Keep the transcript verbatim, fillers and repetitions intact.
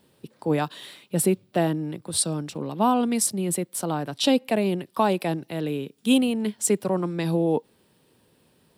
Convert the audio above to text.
Ja, ja sitten kun se on sulla valmis, niin sit sä laitat shakeriin kaiken, eli ginin, sitruunanmehu,